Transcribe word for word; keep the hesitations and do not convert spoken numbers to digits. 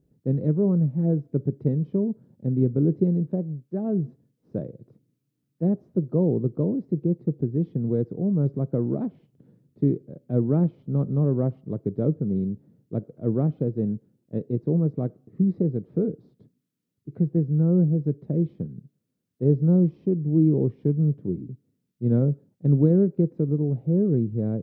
then everyone has the potential and the ability, and in fact does say it. That's the goal. The goal is to get to a position where it's almost like a rush to a rush, not not a rush like a dopamine, like a rush as in it's almost like who says it first, because there's no hesitation. There's no should we or shouldn't we, you know. And where it gets a little hairy here